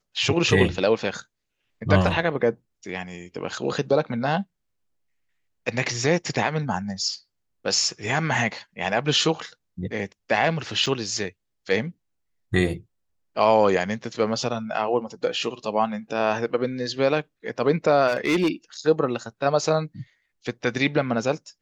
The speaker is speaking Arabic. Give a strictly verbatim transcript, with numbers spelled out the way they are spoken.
الشغل شغل اوكي. في الاول في الاخر. انت اكتر اه. حاجه بجد يعني تبقى واخد بالك منها، انك ازاي تتعامل مع الناس. بس دي اهم حاجه يعني قبل الشغل. آه، التعامل في الشغل ازاي، فاهم؟ اوكي. اه يعني انت تبقى مثلا اول ما تبدا الشغل طبعا انت هتبقى بالنسبه لك، طب انت ايه الخبره اللي خدتها مثلا في التدريب لما نزلت؟